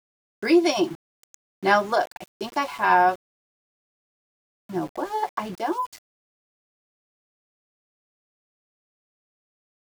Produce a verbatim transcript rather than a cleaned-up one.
Breathing. Now look, I think I have, no, what? I don't?